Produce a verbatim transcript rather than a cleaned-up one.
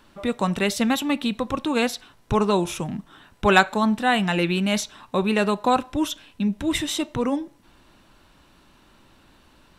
contra ese mesmo equipo portugués por dous a un. Pola contra, en Alevines, o Vila do Corpus impúxose por un